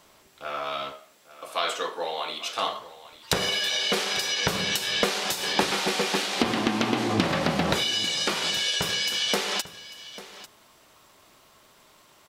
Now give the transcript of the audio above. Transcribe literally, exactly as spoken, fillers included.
uh, a five-stroke roll on each tom.